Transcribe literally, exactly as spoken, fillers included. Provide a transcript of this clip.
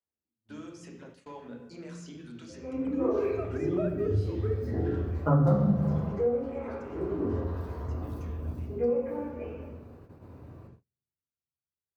de ces plateformes immersives, de toutes ces technologies.